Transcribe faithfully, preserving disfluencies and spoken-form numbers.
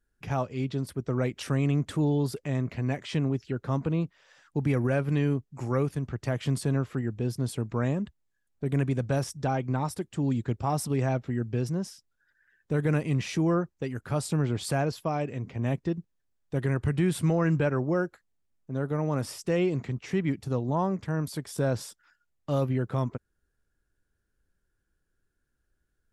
how agents with the right training tools and connection with your company will be a revenue growth and protection center for your business or brand. They're going to be the best diagnostic tool you could possibly have for your business. They're going to ensure that your customers are satisfied and connected. They're going to produce more and better work, and they're going to want to stay and contribute to the long-term success of your company.